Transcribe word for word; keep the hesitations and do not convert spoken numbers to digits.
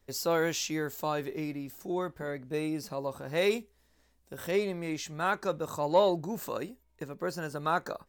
Isara Shir five eighty-four, Perek Beis, Halacha Hey. If a person has a makkah